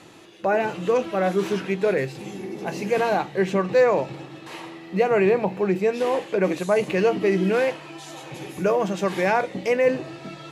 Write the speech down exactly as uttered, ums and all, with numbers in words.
para dos para sus suscriptores. Así que nada, el sorteo ya lo iremos publicando, pero que sepáis que dos P diecinueve lo vamos a sortear en el